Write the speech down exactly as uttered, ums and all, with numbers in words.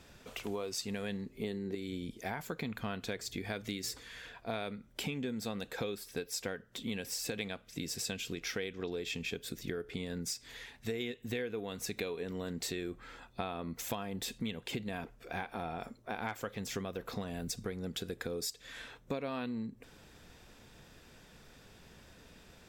was, you know, in, in the African context, you have these um, kingdoms on the coast that start, you know, setting up these essentially trade relationships with Europeans. They, they're the ones that go inland to um, find, you know, kidnap uh, Africans from other clans, bring them to the coast. But on